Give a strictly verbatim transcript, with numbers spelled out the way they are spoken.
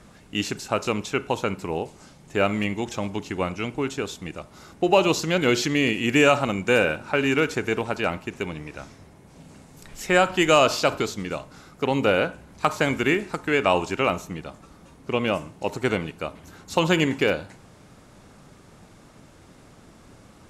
이십사 점 칠 퍼센트로 대한민국 정부기관 중 꼴찌였습니다. 뽑아줬으면 열심히 일해야 하는데 할 일을 제대로 하지 않기 때문입니다. 새 학기가 시작됐습니다. 그런데 학생들이 학교에 나오지를 않습니다. 그러면 어떻게 됩니까? 선생님께